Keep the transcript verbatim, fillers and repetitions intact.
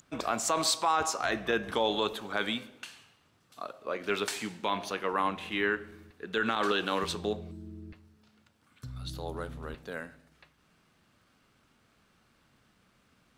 On some spots, I did go a little too heavy. Uh, like there's a few bumps like around here. They're not really noticeable. That's the old rifle right there.